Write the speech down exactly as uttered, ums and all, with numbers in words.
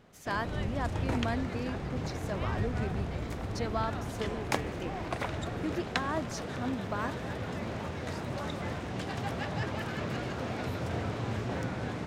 साथ ही आपके मन के कुछ सवालों के भी जवाब ज़रूर दें, क्योंकि आज हम बात